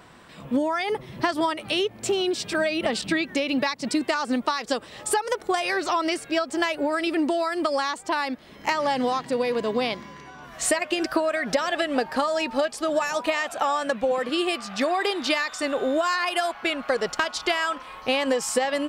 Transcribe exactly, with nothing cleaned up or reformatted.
Warren has won eighteen straight, a streak dating back to two thousand five. So some of the players on this field tonight weren't even born the last time L N walked away with a win. Second quarter, Donovan McCulley puts the Wildcats on the board. He hits Jordan Jackson wide open for the touchdown and the seventh